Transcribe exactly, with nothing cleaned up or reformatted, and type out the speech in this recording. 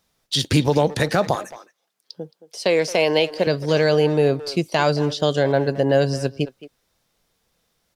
Just people don't pick up on it. So you're saying they could have literally moved two thousand children under the noses of people?